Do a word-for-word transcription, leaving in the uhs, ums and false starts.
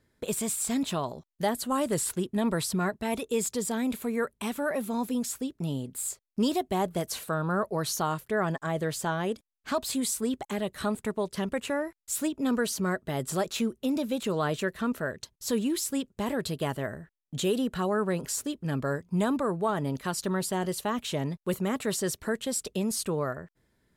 is essential. That's why the Sleep Number Smart Bed is designed for your ever-evolving sleep needs. Need a bed that's firmer or softer on either side? Helps you sleep at a comfortable temperature? Sleep Number Smart Beds let you individualize your comfort, so you sleep better together. J D Power ranks Sleep Number number one in customer satisfaction with mattresses purchased in-store.